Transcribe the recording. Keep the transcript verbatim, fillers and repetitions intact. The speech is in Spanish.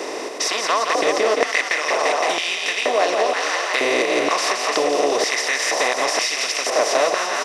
Sí, no, definitivamente, pero y te digo algo, eh, no sé tú si estés, eh, no sé si tú estás casado,